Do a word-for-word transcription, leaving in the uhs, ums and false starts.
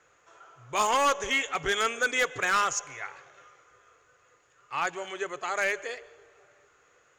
बहुत ही अभिनंदनीय प्रयास किया है। आज वो मुझे बता रहे थे